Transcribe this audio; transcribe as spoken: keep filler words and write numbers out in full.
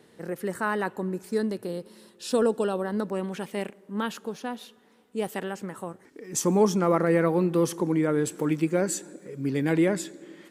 Refleja la convicción de que solo colaborando podemos hacer más cosas y hacerlas mejor. Somos Navarra y Aragón dos comunidades políticas milenarias